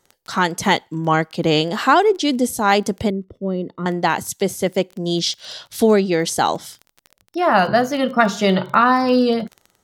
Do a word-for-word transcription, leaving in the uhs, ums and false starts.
content marketing. How did you decide to pinpoint on that specific niche for yourself? Yeah, that's a good question. I